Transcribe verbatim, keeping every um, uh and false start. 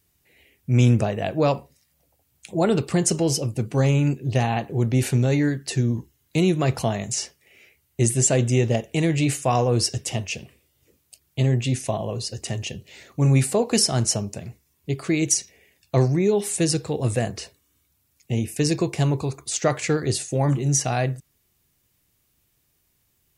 mean by that? Well, one of the principles of the brain that would be familiar to any of my clients is this idea that energy follows attention. Energy follows attention. When we focus on something, it creates a real physical event. A physical chemical structure is formed inside